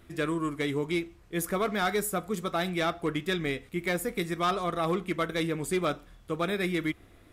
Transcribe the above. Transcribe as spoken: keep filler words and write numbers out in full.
जरूर उड़ गई होगी। इस खबर में आगे सब कुछ बताएंगे आपको डिटेल में कि कैसे केजरीवाल और राहुल की बढ़ गई है मुसीबत। तो बने रहिए।